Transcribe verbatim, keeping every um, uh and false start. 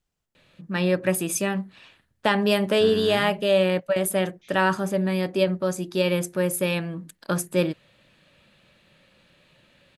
mayor precisión. También te diría Ah, que puede ser trabajos en medio tiempo si quieres, pues em, hostel-